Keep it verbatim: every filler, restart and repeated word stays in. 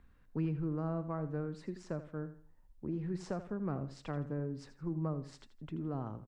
We who love are those who suffer. We who suffer most are those who most do love.